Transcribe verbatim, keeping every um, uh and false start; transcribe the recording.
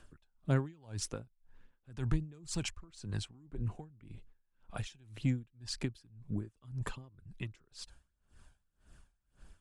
I realized that, had there been no such person as Reuben Hornby, I should have viewed Miss Gibson with uncommon interest.